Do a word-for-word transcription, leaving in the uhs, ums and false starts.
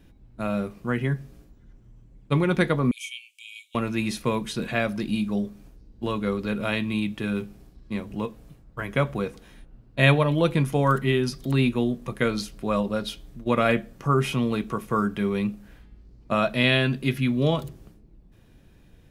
uh, right here. I'm going to pick up a mission by one of these folks that have the Eagle logo that I need to, you know, look, rank up with. And what I'm looking for is legal because, well, that's what I personally prefer doing. Uh, and if you want,